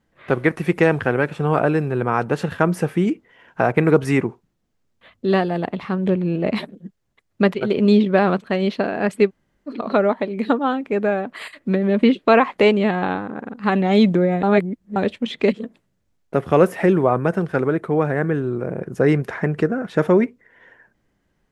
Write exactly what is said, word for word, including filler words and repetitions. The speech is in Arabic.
طب جبت فيه كام؟ خلي بالك عشان هو قال ان اللي ما عداش الخمسة فيه اكنه جاب زيرو. لا لا لا، الحمد لله. ما تقلقنيش بقى، ما تخلينيش اسيب اروح الجامعة كده. م- ما فيش فرح تاني ه- هنعيده يعني، ما مش مشكلة. طب خلاص حلو. عامة خلي بالك هو هيعمل آه، زي امتحان كده شفوي،